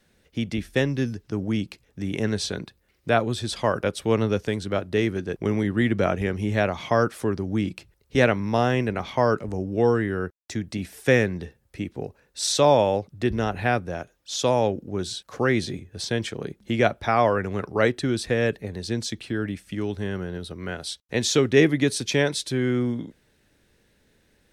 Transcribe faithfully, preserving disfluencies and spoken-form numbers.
He defended the weak, the innocent. That was his heart. That's one of the things about David, that when we read about him, he had a heart for the weak. He had a mind and a heart of a warrior to defend people. Saul did not have that. Saul was crazy, essentially. He got power and it went right to his head, and his insecurity fueled him, and it was a mess. And so David gets a chance to